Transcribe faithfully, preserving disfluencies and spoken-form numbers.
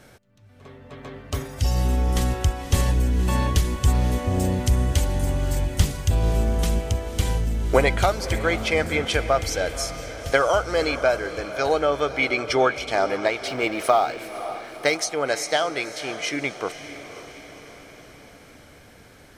When it comes to great championship upsets, there aren't many better than Villanova beating Georgetown in nineteen eighty-five, thanks to an astounding team shooting performance.